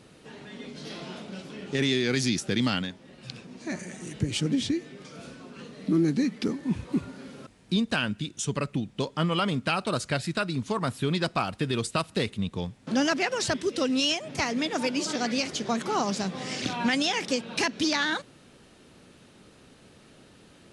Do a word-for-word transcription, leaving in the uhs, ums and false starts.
E resiste, rimane? Eh, penso di sì, non è detto. In tanti, soprattutto, hanno lamentato la scarsità di informazioni da parte dello staff tecnico. Non abbiamo saputo niente, almeno venissero a dirci qualcosa, in maniera che capiamo.